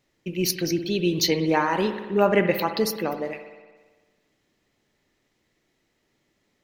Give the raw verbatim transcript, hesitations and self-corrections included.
I dispositivi incendiari lo avrebbe fatto esplodere.